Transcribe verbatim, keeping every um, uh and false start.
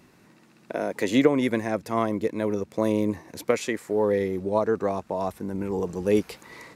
because uh, you don't even have time getting out of the plane, especially for a water drop off in the middle of the lake.